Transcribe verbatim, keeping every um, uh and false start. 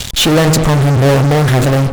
She leant upon him more and more heavily,